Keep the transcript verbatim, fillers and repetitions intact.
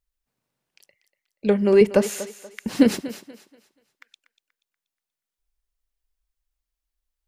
Los nudistas.